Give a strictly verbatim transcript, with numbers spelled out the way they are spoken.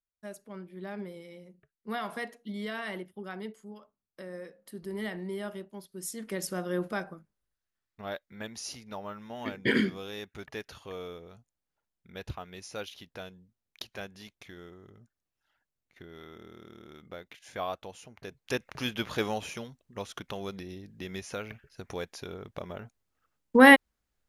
à ce point de vue-là, mais ouais, en fait, l'I A, elle est programmée pour euh, te donner la meilleure réponse possible, qu'elle soit vraie ou pas, quoi. Ouais, même si normalement elle devrait peut-être euh, mettre un message qui t'in- qui t'indique que, que, bah, que faire attention, peut-être peut-être plus de prévention lorsque tu envoies des, des messages, ça pourrait être euh, pas mal. Ouais,